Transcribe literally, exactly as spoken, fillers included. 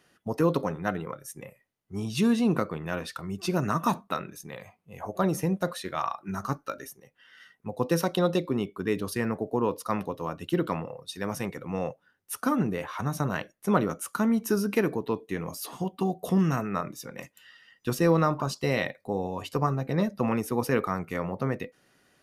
モテ男になるにはですね、二重人格になるしか道がなかったんですね。えー、他に選択肢がなかったですね。もう小手先のテクニックで女性の心をつかむことはできるかもしれませんけども、掴んで離さない、つまりは掴み続けることっていうのは相当困難なんですよね。女性をナンパして、こう、一晩だけね、共に過ごせる関係を求めて、